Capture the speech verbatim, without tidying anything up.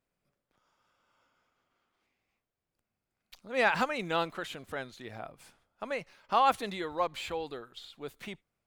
Let me ask, how many non-Christian friends do you have? How many? How often do you rub shoulders with people